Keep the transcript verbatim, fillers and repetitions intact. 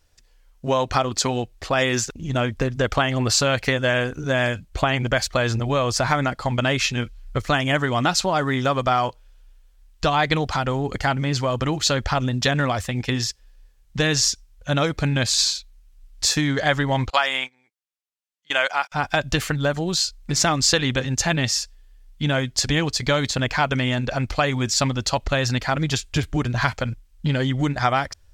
World Padel Tour players, you know, they're, they're playing on the circuit, they're they're playing the best players in the world. So having that combination of, of playing everyone, that's what I really love about Diagonal Padel Academy as well, but also padel in general, I think, is there's an openness to everyone playing, you know, at, at, at different levels. It sounds silly, but in tennis, you know, to be able to go to an academy and, and play with some of the top players in the academy just, just wouldn't happen. You know, you wouldn't have access.